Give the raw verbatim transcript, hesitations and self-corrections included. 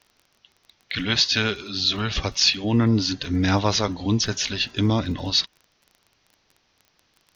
Gelöste Sulfationen sind im Meerwasser grundsätzlich immer in Ausreichend